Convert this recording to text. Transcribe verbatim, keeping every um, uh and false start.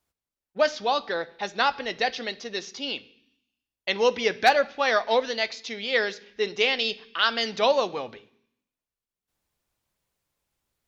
Wes Welker has not been a detriment to this team and will be a better player over the next two years than Danny Amendola will be.